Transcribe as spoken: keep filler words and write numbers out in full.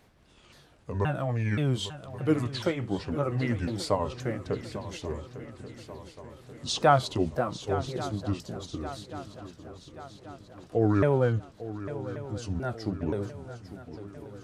And the man only used a bit of a trade brush, not a medium-sized train technical style. The sky's still damp, so some distances. Oriel and some natural blue.